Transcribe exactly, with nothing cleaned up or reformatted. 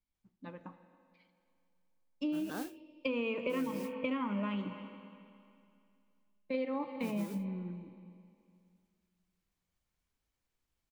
la verdad. Ajá. Y eh, eran, on- eran online, pero Ujú. em,